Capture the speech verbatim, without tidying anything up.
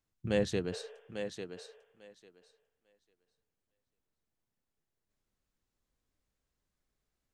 ماشي يا باشا. ماشي يا باشا. ماشي يا باشا.